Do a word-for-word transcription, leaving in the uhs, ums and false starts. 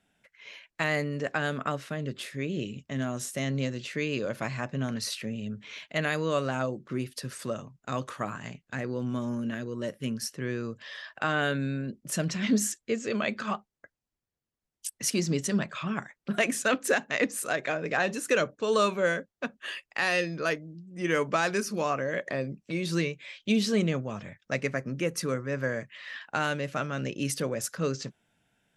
And um, I'll find a tree and I'll stand near the tree, or if I happen on a stream, and I will allow grief to flow. I'll cry, I will moan, I will let things through. Um, sometimes it's in my car. Excuse me, it's in my car. Like sometimes, like I'm, like, I'm just gonna pull over and like, you know, buy this water, and usually, usually near water. Like if I can get to a river, um, if I'm on the East or West Coast,